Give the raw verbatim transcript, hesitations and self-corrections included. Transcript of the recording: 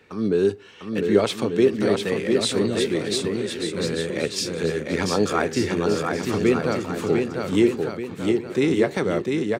med, at vi også forventer os forventer sundhedsvæsenet, at vi har mange rettigheder, mange rettigheder, forventer, forventer hjælp, hjælp. Det jeg kan være det jeg